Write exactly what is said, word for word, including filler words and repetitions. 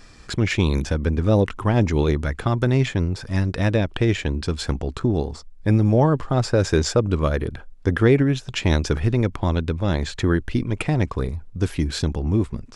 Machines have been developed gradually by combinations and adaptations of simple tools, and the more a process is subdivided, the greater is the chance of hitting upon a device to repeat mechanically the few simple movements.